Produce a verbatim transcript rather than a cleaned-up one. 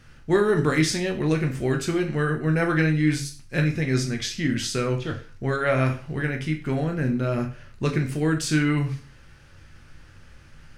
we're embracing it. We're looking forward to it. We're we're never going to use anything as an excuse. So sure. we're uh, we're going to keep going and uh, looking forward to